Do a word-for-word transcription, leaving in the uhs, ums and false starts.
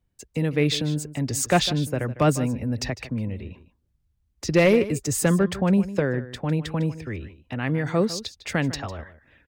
innovations, and discussions that are buzzing in the tech community. Today is December twenty-third, twenty twenty-three, and I'm your host, Trend Teller,